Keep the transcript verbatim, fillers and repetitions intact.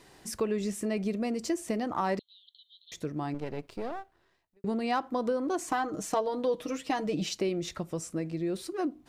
psikolojisine girmen için senin ayrı oluşturman gerekiyor. Bunu yapmadığında sen salonda otururken de işteymiş kafasına giriyorsun ve